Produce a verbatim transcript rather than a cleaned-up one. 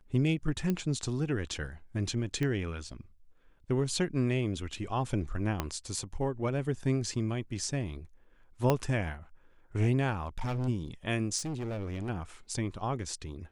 He made pretensions to literature and to materialism. There were certain names which he often pronounced to support whatever things he might be saying: Voltaire, Raynal, Parny, and, singularly enough, Saint Augustine.